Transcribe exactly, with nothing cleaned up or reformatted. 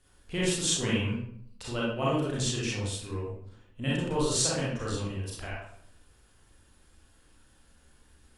Pierce the screen to let one of the constituents through and interpose a second prism in its path.